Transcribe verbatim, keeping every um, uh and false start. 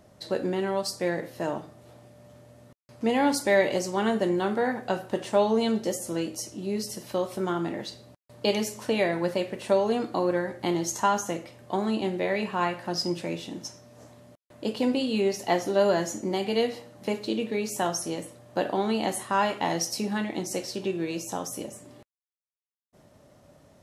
with mineral spirit fill. Mineral spirit is one of the number of petroleum distillates used to fill thermometers. It is clear with a petroleum odor and is toxic only in very high concentrations. It can be used as low as negative fifty degrees Celsius, but only as high as two hundred sixty degrees Celsius.